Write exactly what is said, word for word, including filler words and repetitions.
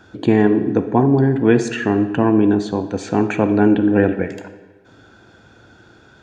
It became the permanent western terminus of the Central London Railway.